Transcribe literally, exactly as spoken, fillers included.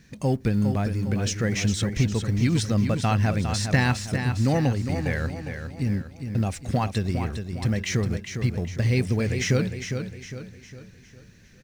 open, open by the administration, by the administration so people so can people use them, but not having the staff that would normally be there in, in enough quantity, enough quantity to make sure that people behave the way they should.